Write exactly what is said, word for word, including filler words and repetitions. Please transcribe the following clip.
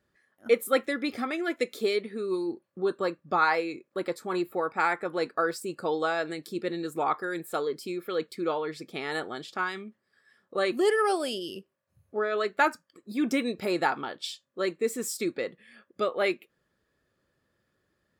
It's like they're becoming like the kid who would like buy like a twenty-four pack of like R C Cola and then keep it in his locker and sell it to you for like two dollars a can at lunchtime. Like literally. Where like that's you didn't pay that much. Like this is stupid. But like